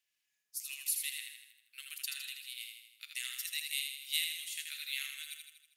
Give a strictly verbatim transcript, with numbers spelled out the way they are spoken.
Slots में है। Number चार लिखिए। अब ध्यान से देखिए, ये मोशन अगर यहाँ में